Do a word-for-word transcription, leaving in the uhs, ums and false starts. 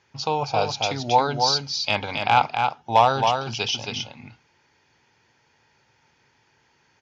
Council has, has two, two wards, wards and an at, at large, large position. position.